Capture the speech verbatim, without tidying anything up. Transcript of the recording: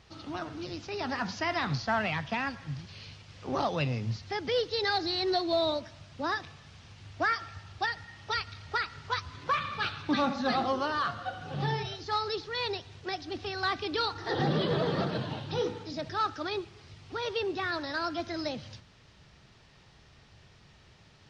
Well, you see, I've said I'm sorry. I can't... What winnings? For beating us in the walk. What? What? What? Quack, quack, quack, quack, quack. What's all that? Uh, it's all this rain. It makes me feel like a duck. Hey, there's a car coming. Wave him down and I'll get a lift.